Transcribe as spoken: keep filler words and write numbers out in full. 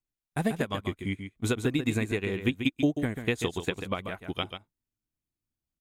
Avec la banque Q, vous obtenez des intérêts élevés et aucun frais sur vos services bancaires courants.